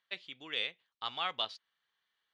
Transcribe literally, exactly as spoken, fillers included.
সিবোৰে আমাৰ বাস্তৱ